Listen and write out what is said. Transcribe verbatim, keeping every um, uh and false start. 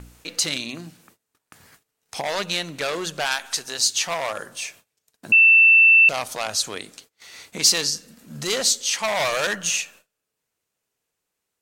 eighteen, Paul again goes back to this charge. And off last week. He says, this charge